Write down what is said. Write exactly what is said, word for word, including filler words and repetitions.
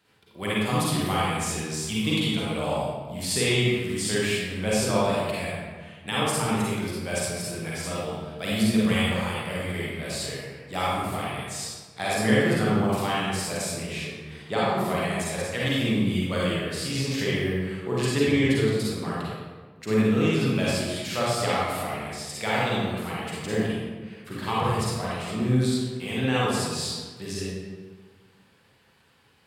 When it comes to your finances, you think you've done it all. You've saved, you've researched, you've invested all that you can. Now it's time to take those investments to the next level by using the brand behind every great investor, Yahoo Finance. As America's number one finance destination, Yahoo Finance has everything you need, whether you're a seasoned trader or just dipping your toes into the market. Join the millions of investors who trust Yahoo Finance to guide them on their financial journey. For comprehensive financial news and analysis, visit